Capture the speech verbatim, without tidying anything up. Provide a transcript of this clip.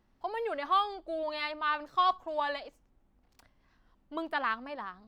เพราะมันอยู่ในห้องกูไงมาเป็นครอบครัวเลยมึงจะล้างไม่ล้าง